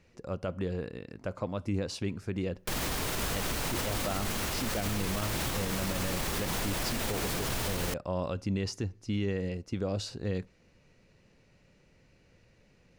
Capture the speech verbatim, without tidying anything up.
og der, bliver, der kommer de her sving, fordi at, at det er bare ti gange nemmere, øh, når man er blandt de ti forreste, øh, og, og de næste, de, de vil også... Øh,